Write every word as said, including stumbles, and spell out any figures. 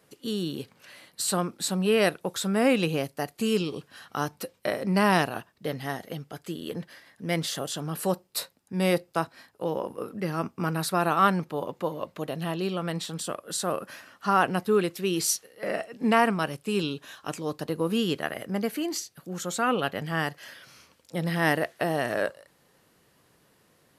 i som, som ger också möjligheter till att eh, nära den här empatin. Människor som har fått möta och det har, man har svarat an på, på, på den här lilla människan så, så har naturligtvis eh, närmare till att låta det gå vidare. Men det finns hos oss alla den här, den här eh,